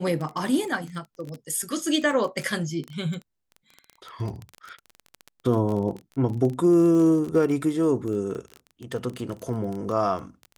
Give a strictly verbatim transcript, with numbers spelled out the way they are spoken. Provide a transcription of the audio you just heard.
えばありえないなと思って、すごすぎだろうって感じ。そう。と、まあ、僕が陸上部いた時の顧問が、